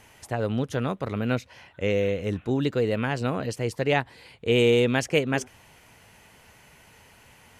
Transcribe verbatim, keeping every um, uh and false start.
gustado mucho, ¿no? Por lo menos eh, el público y demás, ¿no? Esta historia, eh, más que... más